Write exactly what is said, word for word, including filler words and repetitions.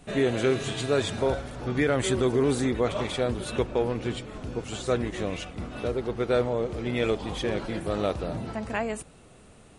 Wiem, żeby przeczytać, bo wybieram się do Gruzji i właśnie chciałem to wszystko połączyć po przeczytaniu książki. Dlatego pytałem o linię lotniczą, jakiej pan lata. Ten kraj jest